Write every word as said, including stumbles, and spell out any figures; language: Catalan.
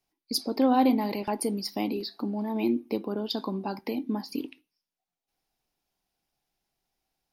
Es pot trobar en agregats hemisfèrics, comunament de porosa compacte massiu.